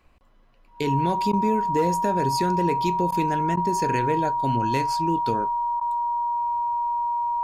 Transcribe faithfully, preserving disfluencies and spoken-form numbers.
El Mockingbird de esta versión del equipo finalmente se revela como Lex Luthor.